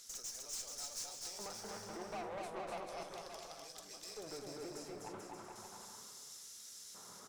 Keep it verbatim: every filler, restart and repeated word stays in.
relacionadas ao tema do balanço do em dois mil e vinte e cinco.